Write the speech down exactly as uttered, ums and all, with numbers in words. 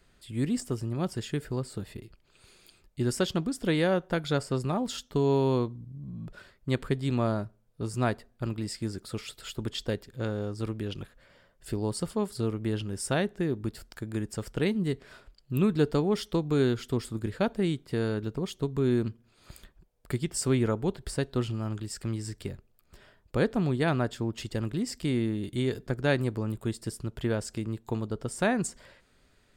юриста заниматься еще и философией. И достаточно быстро я также осознал, что необходимо знать английский язык, чтобы читать э, зарубежных философов, зарубежные сайты, быть, как говорится, в тренде. Ну и для того, чтобы, что уж тут греха таить, для того, чтобы какие-то свои работы писать тоже на английском языке. Поэтому я начал учить английский, и тогда не было никакой, естественно, привязки ни к какому Data Science.